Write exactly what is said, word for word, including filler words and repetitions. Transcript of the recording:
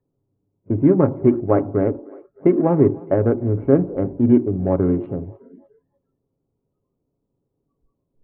If you must pick white bread, pick one with added nutrients and eat it in moderation.